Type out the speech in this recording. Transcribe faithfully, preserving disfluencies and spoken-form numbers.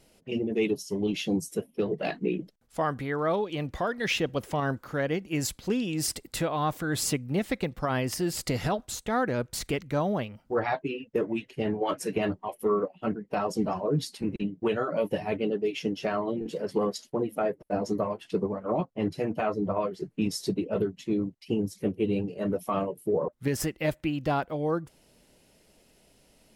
innovative solutions to fill that need. Farm Bureau, in partnership with Farm Credit, is pleased to offer significant prizes to help startups get going. We're happy that we can once again offer one hundred thousand dollars to the winner of the Ag Innovation Challenge, as well as twenty-five thousand dollars to the runner-up and ten thousand dollars apiece to the other two teams competing in the Final Four. Visit F B dot org.